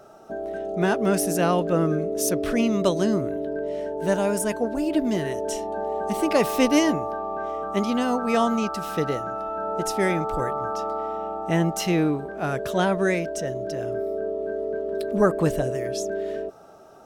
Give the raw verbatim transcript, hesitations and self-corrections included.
Matmos's album Supreme Balloon that I was like, well, wait a minute. I think I fit in. And you know, we all need to fit in. It's very important. And to uh, collaborate and uh, work with others.